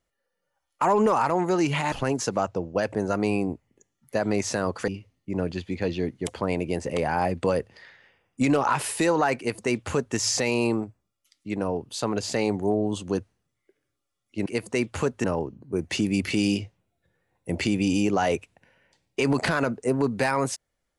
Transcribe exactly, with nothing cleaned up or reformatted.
I don't know. I don't really have complaints about the weapons. I mean, that may sound crazy, you know, just because you're you're playing against A I, but you know, I feel like if they put the same, you know, some of the same rules with, you know, if they put the, you know, with PvP and PvE, like it would kind of it would balance